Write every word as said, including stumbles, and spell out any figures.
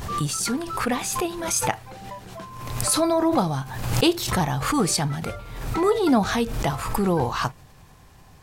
一緒に暮らしていました。そのロバは駅から風車まで麦の入った袋を運